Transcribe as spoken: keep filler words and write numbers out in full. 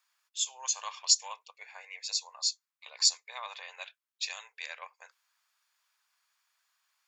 Suur osa rahvast vaatab ühe inimese suunas, kelleks on peatreener Gian Piero Ventura.